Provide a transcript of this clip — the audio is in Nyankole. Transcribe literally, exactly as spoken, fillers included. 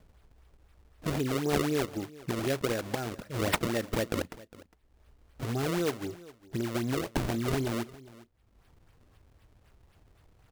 Tuhiine omwanya ogu nimujakura ya bank eya Standard Chartered. Omwanya ogu nigumwe aha myanya